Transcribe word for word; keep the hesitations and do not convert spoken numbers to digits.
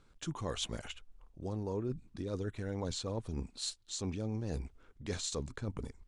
Two cars smashed, one loaded, the other carrying myself and s some young men, guests of the company.